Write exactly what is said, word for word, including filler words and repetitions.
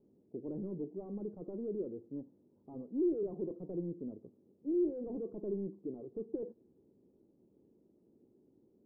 ここら辺は僕があんまり語るよりはですね、あのいい映画ほど語りにくくなると。いい映画ほど語りにくくなる。そして